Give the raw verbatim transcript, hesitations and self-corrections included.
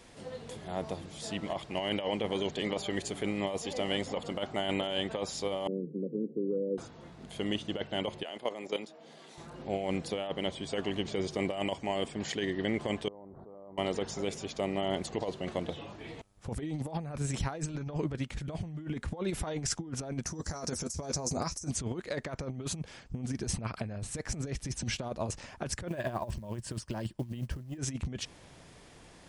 ja, sieben, acht, neun darunter versucht, irgendwas für mich zu finden, was ich dann wenigstens auf dem Backnine äh, irgendwas äh, für mich die Backnine doch die einfachen sind. Und äh, bin natürlich sehr glücklich, dass ich dann da nochmal fünf Schläge gewinnen konnte und äh, meine sechsundsechzig dann äh, ins Clubhaus bringen konnte. Vor wenigen Wochen hatte sich Heisele noch über die Knochenmühle Qualifying School seine Tourkarte für zweitausendachtzehn zurückergattern müssen. Nun sieht es nach einer sechsundsechzig zum Start aus, als könne er auf Mauritius gleich um den Turniersieg mit